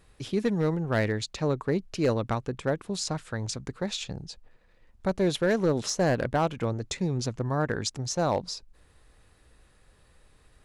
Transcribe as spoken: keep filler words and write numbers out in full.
The heathen Roman writers tell a great deal about the dreadful sufferings of the Christians, but there is very little said about it on the tombs of the martyrs themselves.